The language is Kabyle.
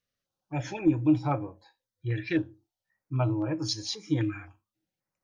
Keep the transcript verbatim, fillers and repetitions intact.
Ɣef win yewwin taḍuṭ, yerkeb, ma d wayeḍ sdat-s i t-yenɣa.